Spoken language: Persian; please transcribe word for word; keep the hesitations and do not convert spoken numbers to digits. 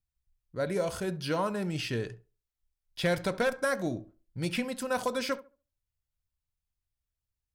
ولی آخه جا نمیشه. چرت و پرت نگو. میکی میتونه خودشو